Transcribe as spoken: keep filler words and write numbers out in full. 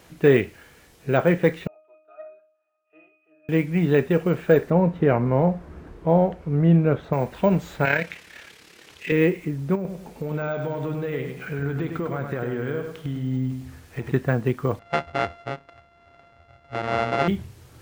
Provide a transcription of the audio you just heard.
la réfection totale. L'église a été refaite entièrement en mille neuf cent trente-cinq et donc on a abandonné le décor intérieur qui était un décor